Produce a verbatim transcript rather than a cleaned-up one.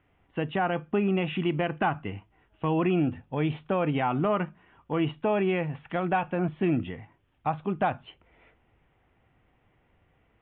să ceară pâine și libertate, făurind o istorie a lor, o istorie scăldată în sânge. Ascultați!